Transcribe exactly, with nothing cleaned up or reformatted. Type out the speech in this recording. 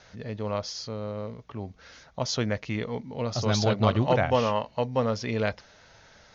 egy olasz uh, klub. Az, hogy neki Olaszországban az abban, a, abban az élet